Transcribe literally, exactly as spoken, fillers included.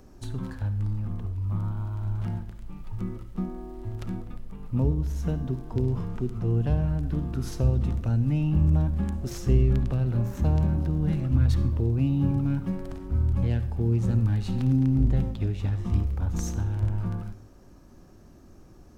Su caminho do mar, moça do corpo dourado do sol de Ipanema, o seu balançado é mais que um poema, é a coisa mais linda que eu já vi passar.